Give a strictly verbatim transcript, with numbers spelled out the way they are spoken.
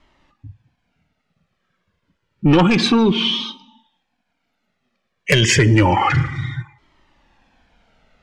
No Jesús, el Señor.